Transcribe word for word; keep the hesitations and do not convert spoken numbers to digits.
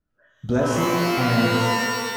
Blessing and